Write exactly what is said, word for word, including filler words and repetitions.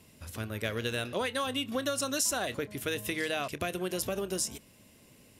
I finally got rid of them. Oh, wait, no, I need windows on this side. Quick, before they figure it out. Okay, by the windows, by the windows.